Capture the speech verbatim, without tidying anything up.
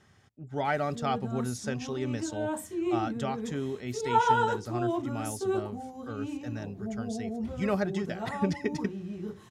right on top of what is essentially a missile, uh, dock to a station that is one hundred fifty miles above Earth, and then return safely. You know how to do that.